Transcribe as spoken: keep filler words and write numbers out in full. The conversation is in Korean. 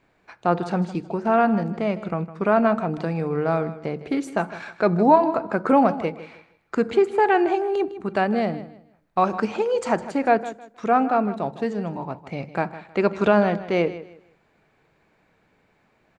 나도 잠시 잊고 살았는데 그런 불안한 감정이 올라올 때 필사, 그러니까 무언가, 그러니까 그런 것 같아. 그 필사라는 행위보다는 어, 그 행위 자체가 주- 불안감을 좀 없애주는 것 같아. 그러니까 내가 불안할 때